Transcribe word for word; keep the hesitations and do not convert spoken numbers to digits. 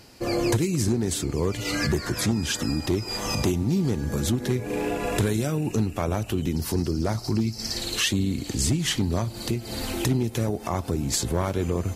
Trei zâne surori, de puțin știute, de nimeni văzute, trăiau în palatul din fundul lacului și zi și noapte trimiteau apă izvoarelor